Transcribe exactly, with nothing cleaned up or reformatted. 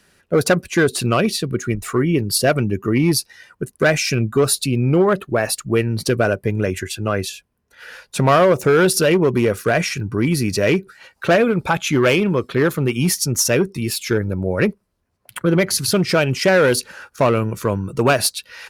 Now, with temperatures tonight of between three and seven degrees, with fresh and gusty northwest winds developing later tonight. Tomorrow, Thursday, will be a fresh and breezy day. Cloud and patchy rain will clear from the east and southeast during the morning, with a mix of sunshine and showers following from the west.